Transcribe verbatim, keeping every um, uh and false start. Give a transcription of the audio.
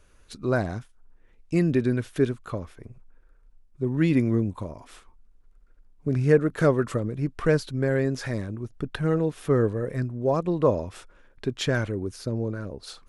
laugh ended in a fit of coughing, the reading-room cough. When he had recovered from it, he pressed Marian's hand with paternal fervor and waddled off to chatter with someone else.